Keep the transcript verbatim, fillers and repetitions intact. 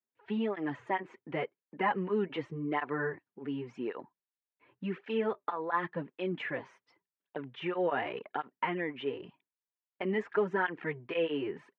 feeling a sense that that mood just never leaves you. You feel a lack of interest, of joy, of energy. And this goes on for days